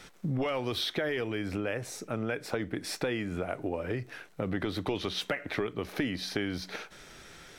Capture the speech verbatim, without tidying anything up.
Well, the scale is less, and let's hope it stays that way, uh, because, of course, a spectre at the feast is